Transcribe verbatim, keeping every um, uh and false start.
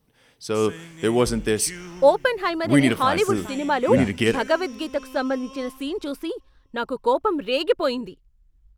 So there wasn't this. Oppenheimer అనే Hollywood సినిమాలో భగవద్గీతకు సంబంధించిన సీన్ చూసి నాకు కోపం రేగిపోయింది.